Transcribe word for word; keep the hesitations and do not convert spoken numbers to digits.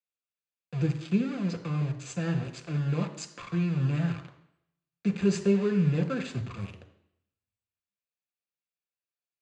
The humans on Sanus are not supreme now, because they were never supreme.